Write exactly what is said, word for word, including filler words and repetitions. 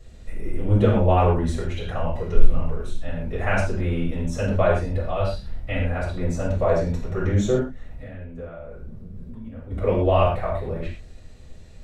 we've done a lot of research to come up with those numbers, and it has to be incentivizing to us, and it has to be incentivizing to the producer, and uh, you know, we put a lot of calculation